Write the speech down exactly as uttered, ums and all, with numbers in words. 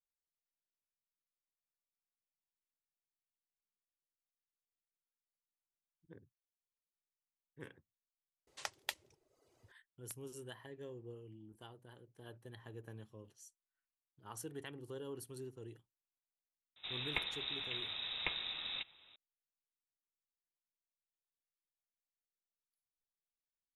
السموزي ده حاجة والبتاع بتاع بتاع التاني حاجة تانية خالص. العصير بيتعمل بطريقة والسموزي دي طريقة، والميلك تشيك ليه طريقة.